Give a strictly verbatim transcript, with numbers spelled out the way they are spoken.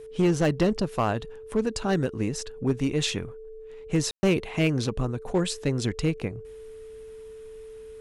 He is identified, for the time at least, with the issue. His fate hangs upon the course things are taking.